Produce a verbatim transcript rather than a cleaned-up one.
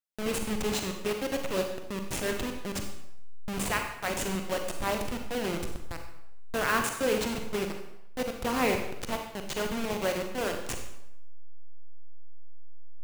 Presentation of paper to put in searching and sacrificing what's right and holiness. Her aspiration to freedom, her desire to protect the children already hurt.